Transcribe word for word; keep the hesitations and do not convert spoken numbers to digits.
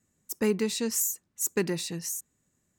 Spadacious, spadacious.